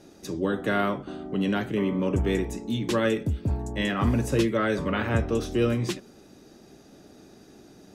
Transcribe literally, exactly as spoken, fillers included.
to work out, when you're not going to be motivated to eat right. And I'm going to tell you guys, when I had those feelings,